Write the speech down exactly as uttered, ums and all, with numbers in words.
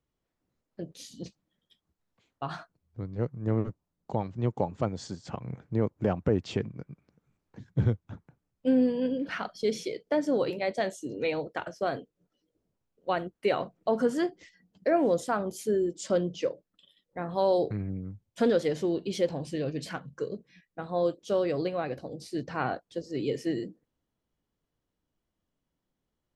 很直吧？你有你有广你有广泛的市场，你有两倍潜能。嗯，好，谢谢。但是我应该暂时没有打算关掉哦。可是因为我上次春酒，然后嗯，春酒结束，一些同事有去唱歌，然后就有另外一个同事，他就是也是